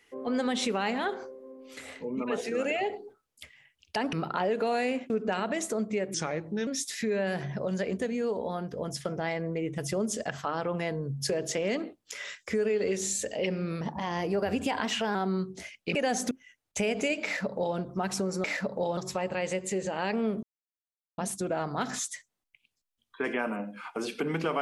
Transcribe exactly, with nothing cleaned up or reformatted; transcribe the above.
Om Namah Shivaya. Om Namah Shivaya. Danke im Allgäu, du da bist und dir Zeit nimmst für unser Interview und uns von deinen Meditationserfahrungen zu erzählen. Kyrill ist im äh, Yoga Vidya Ashram in Vedas tätig und magst du uns noch, noch zwei, drei Sätze sagen, was du da machst? Sehr gerne. Also ich bin mittlerweile